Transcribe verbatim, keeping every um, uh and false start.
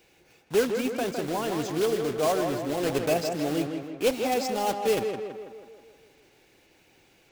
Their defensive line was really regarded as one of the best in the league. It has not been.